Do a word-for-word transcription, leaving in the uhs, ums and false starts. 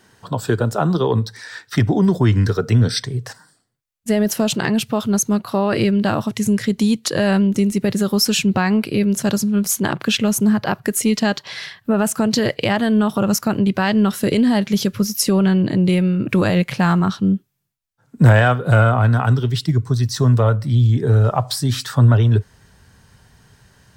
auch noch für ganz andere und viel beunruhigendere Dinge steht. Sie haben jetzt vorher schon angesprochen, dass Macron eben da auch auf diesen Kredit, ähm, den sie bei dieser russischen Bank eben zweitausendfünfzehn abgeschlossen hat, abgezielt hat. Aber was konnte er denn noch oder was konnten die beiden noch für inhaltliche Positionen in dem Duell klar machen? Naja, äh, eine andere wichtige Position war die äh, Absicht von Marine Le